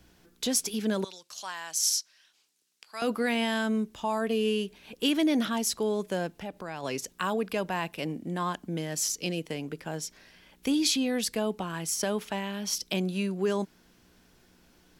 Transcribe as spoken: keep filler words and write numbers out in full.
just even a little class program, party, even in high school, the pep rallies, I would go back and not miss anything because these years go by so fast and you will